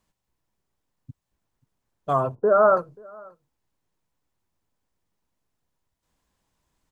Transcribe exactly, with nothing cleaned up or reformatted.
हाँ तो यार,